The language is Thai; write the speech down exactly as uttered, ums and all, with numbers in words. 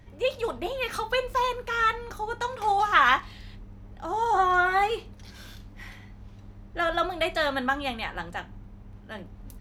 ยิ่งหยุดได้ไงเขาเป็นแฟนกันเขาก็ต้องโทรหาโอ้ยแล้วแล้วมึงได้เจอมันบ้างยังเนี่ยหลังจาก